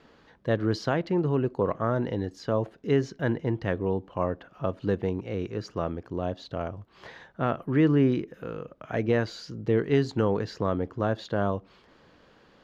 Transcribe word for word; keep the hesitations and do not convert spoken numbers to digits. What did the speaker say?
that reciting the Holy Quran in itself is an integral part of living a Islamic lifestyle. Uh, really, uh, I guess there is no Islamic lifestyle